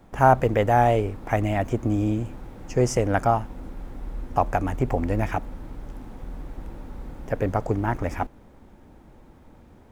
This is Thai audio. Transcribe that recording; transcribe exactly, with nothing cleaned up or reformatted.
ถ้าเป็นไปได้ภายในอาทิตย์นี้ช่วยเซ็นแล้วก็ตอบกลับมาที่ผมด้วยนะครับจะเป็นพระคุณมากเลยครับ